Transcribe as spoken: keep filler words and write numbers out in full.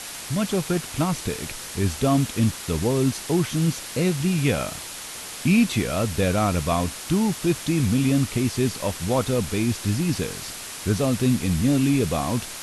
Much of it plastic is dumped into the world's oceans every year. Each year there are about two hundred fifty million cases of water-based diseases, resulting in nearly about